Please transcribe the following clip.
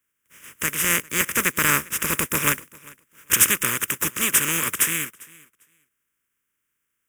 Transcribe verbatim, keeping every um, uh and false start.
Takže jak to vypadá z tohoto pohledu? Přesně tak, tu kupní cenu akcí